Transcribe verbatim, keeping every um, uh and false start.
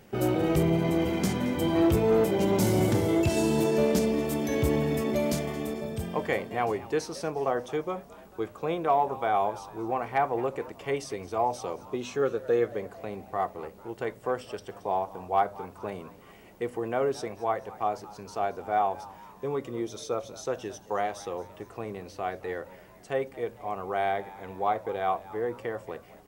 Okay, now we've disassembled our tuba, we've cleaned all the valves. We want to have a look at the casings also. Be sure that they have been cleaned properly. We'll take first just a cloth and wipe them clean. If we're noticing white deposits inside the valves, then we can use a substance such as Brasso to clean inside there. Take it on a rag and wipe it out very carefully.